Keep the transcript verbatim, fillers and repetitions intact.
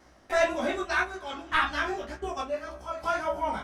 แฟนบอกให้มึงล้างมือก่อนมึงอาบน้ำให้หมดทั้งตัวก่อนเลยครับค่อยๆเข้าห้องอ่ะ